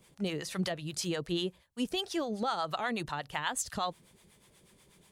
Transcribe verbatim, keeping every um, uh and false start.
News from W T O P. We think you'll love our new podcast called